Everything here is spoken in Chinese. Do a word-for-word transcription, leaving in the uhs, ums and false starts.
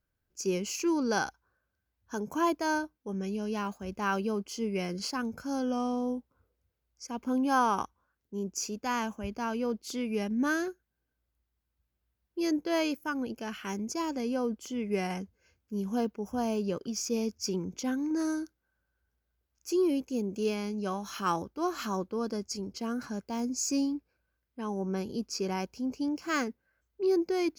结束了。很快的，我们又要回到幼稚园上课咯。小朋友，你期待回到幼稚园吗？面对放一个寒假的幼稚园，你会不会有一些紧张呢？金鱼点点有好多好多的紧张和担心，让我们一起来听听看，面对